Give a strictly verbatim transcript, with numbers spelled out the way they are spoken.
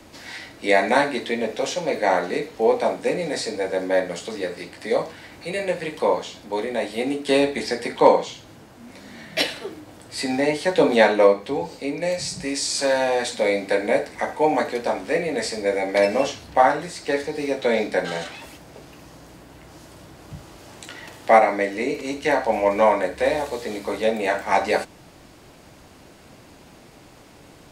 Η ανάγκη του είναι τόσο μεγάλη που όταν δεν είναι συνδεδεμένο στο διαδίκτυο είναι νευρικός, μπορεί να γίνει και επιθετικός. Συνέχεια το μυαλό του είναι στις, στο ίντερνετ, ακόμα και όταν δεν είναι συνδεδεμένος, πάλι σκέφτεται για το ίντερνετ. Παραμελεί ή και απομονώνεται από την οικογένεια άδεια.